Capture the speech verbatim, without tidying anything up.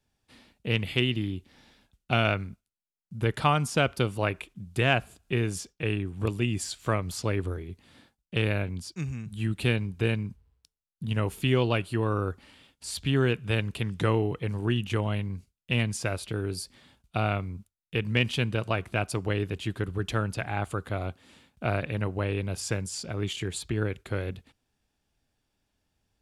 in Haiti, um, the concept of like death is a release from slavery, and mm-hmm. you can then, you know, feel like your spirit then can go and rejoin ancestors. Um, it mentioned that like that's a way that you could return to Africa, uh, in a way, in a sense, at least your spirit could.